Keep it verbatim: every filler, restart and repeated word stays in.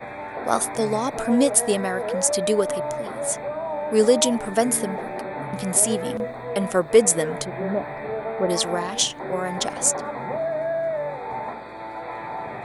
Whilst the law permits the Americans to do what they please, religion prevents them from conceiving and forbids them to commit what is rash or unjust.